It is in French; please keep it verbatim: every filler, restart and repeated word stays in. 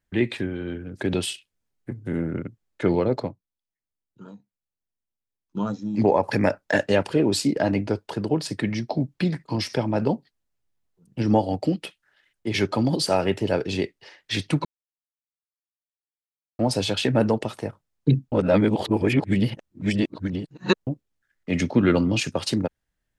voulez que que de s que que voilà, quoi. Ouais. Moi, j'ai Bon après ma et après aussi, anecdote très drôle, c'est que du coup, pile quand je perds ma dent, je m'en rends compte et je commence à arrêter la j'ai j'ai tout commence à chercher ma dent par terre. Oh là, mais bon, et du coup, le lendemain, je suis parti me la